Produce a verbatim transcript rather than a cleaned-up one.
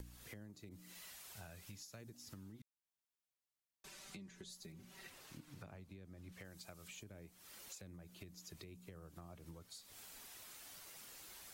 parenting, uh, he cited some research. Interesting, the idea many parents have of should I send my kids to daycare or not, and what's